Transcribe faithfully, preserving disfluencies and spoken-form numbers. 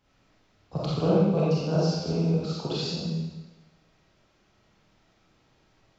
открой бандитские экскурсии